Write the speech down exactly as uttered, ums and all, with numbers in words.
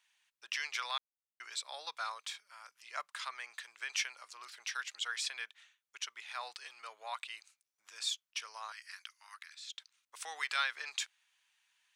The June-July issue is all about uh, the upcoming convention of the Lutheran Church Missouri Synod, which will be held in Milwaukee this July and August. Before we dive into